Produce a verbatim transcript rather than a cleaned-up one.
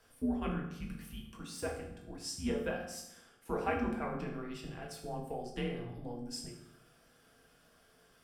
four hundred cubic feet per second, or C F S, for hydropower generation at Swan Falls Dam along the Snake.